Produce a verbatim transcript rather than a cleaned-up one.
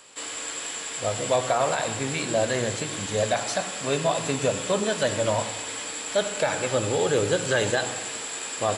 Và cũng báo cáo lại quý vị là đây là chiếc thùng chè đặc sắc với mọi tiêu chuẩn tốt nhất dành cho nó. Tất cả cái phần gỗ đều rất dày dặn và